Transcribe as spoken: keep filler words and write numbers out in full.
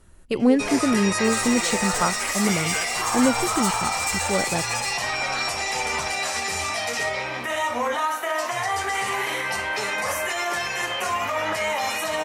It went through the measles and the chickenpox and the mumps and the whooping-cough before it left.